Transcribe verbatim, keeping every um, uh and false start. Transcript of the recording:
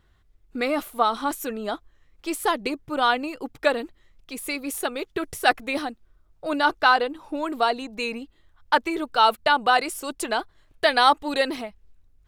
ਮੈਂ ਅਫਵਾਹਾਂ ਸੁਣੀਆਂ ਕੀ ਸਾਡੇ ਪੁਰਾਣੇ ਉਪਕਰਨ ਕਿਸੇ ਵੀ ਸਮੇਂ ਟੁੱਟ ਸਕਦੇ ਹਨ। ਉਨ੍ਹਾਂ ਕਾਰਨ ਹੋਣ ਵਾਲੀ ਦੇਰੀ ਅਤੇ ਰੁਕਾਵਟਾਂ ਬਾਰੇ ਸੋਚਣਾ ਤਣਾਅਪੂਰਨ ਹੈ।